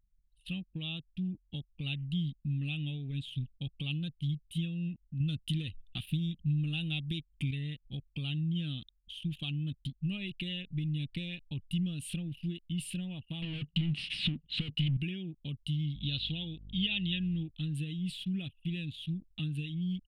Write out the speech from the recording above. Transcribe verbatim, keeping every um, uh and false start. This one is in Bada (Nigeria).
Sankulatu okladi mlanga wensu oklana titiau natile afi mlanga bekle oklania sufanati noike beniake otima sraufue isra wafao su soti bleu oti yaswao ianienu anzai sula filensu anzai